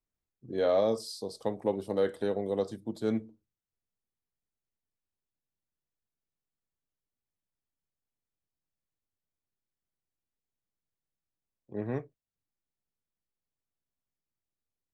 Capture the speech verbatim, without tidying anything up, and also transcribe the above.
Ja, das, das kommt, glaube ich, von der Erklärung relativ gut hin. Mhm.